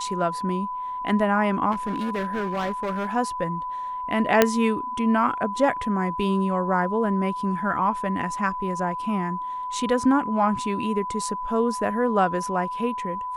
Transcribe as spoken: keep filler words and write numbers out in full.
she loves me, and that I am often either her wife or her husband. And as you do not object to my being your rival and making her often as happy as I can, she does not want you either to suppose that her love is like hatred,